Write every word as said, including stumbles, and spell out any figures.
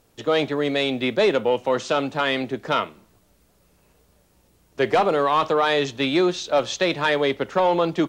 is going to remain debatable for some time to come. The governor authorized the use of state highway patrolmen to